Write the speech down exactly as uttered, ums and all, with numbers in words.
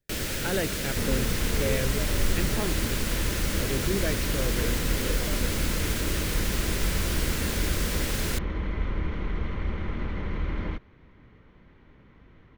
I like apples, pears, and pumpkins, but I do like strawberries.